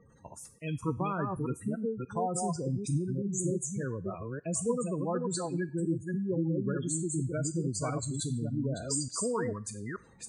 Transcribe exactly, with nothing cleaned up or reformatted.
and provide for the people, the causes, and communities they care about. As one of the largest integrated fee-only registered investment advisors in the U S, Corey